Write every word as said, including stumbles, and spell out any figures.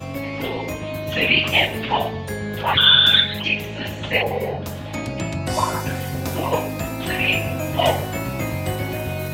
three and four, five, six, seven, one, two, three, four.